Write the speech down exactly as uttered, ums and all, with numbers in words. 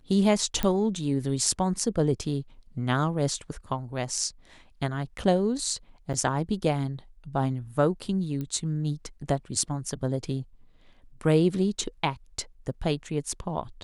He has told you the responsibility now rests with Congress, and I close, as I began, by invoking you to meet that responsibility, bravely to act the patriot's part.